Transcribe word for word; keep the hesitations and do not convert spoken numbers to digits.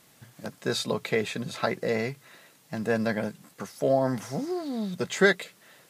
at this location is height A, and then they're going to perform the trick